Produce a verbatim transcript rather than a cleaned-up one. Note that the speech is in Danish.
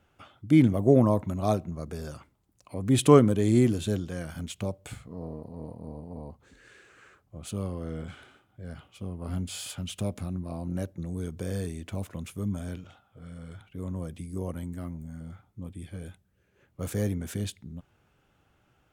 Bilen var god nok, men ralten var bedre. Og vi stod med det hele selv der, han stop, og, og, og, og, og så, øh, ja, så var hans, hans stop, han var om natten ude at bade i Toftlund svømmehal. Øh, det var noget, de gjorde dengang, øh, når de havde, var færdige med festen.